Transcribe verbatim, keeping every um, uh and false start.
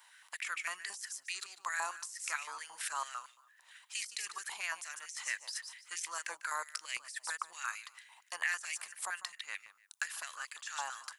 a tremendous, beetle-browed, scowling fellow. He stood with hands on his hips, his leather-garbed legs spread wide, and as I confronted him, I felt like a child.